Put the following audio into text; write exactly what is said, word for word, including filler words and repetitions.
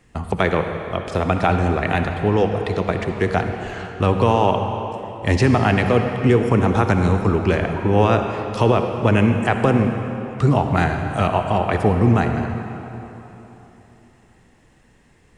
เขาไปกับสถาบันการเงินหลายอันจากทั่วโลกที่เขาไปทริปด้วยกันแล้วก็อย่างเช่นบางอันเนี่ยก็เรียกคนทำภาคการเงินคนลุกเลยเพราะว่าเขาแบบวันนั้น Apple เพิ่งออกมาเอ่อออกไอโฟนรุ่นใหม่มา